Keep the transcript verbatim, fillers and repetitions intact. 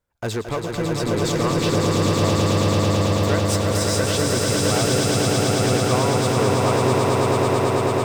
As Republicans made a strong showing, threats of secession became louder, and the calls for revival